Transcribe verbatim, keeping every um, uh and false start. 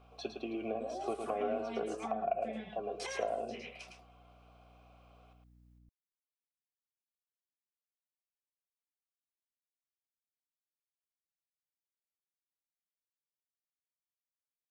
to do next with my Raspberry Pi, and it's uh,